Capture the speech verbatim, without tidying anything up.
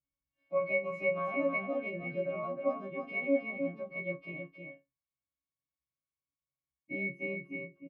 Porque mi semana no es horrible, yo trabajo cuando yo quiero y en el momento que yo quiero, quiero. Sí, sí, sí, sí.